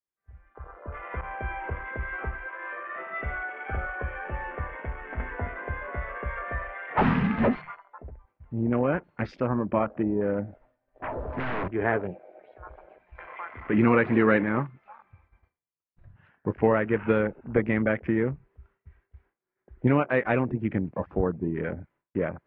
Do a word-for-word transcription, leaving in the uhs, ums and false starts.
You know what? I still haven't bought the, uh... No, you haven't. But you know what I can do right now? Before I give the, the game back to you? You know what? I, I don't think you can afford the, uh... Yeah.